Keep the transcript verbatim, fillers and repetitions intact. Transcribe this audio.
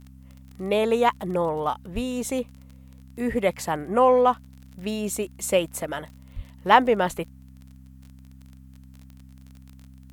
neljä nolla viisi yhdeksän nolla viisi seitsemän. Lämpimästi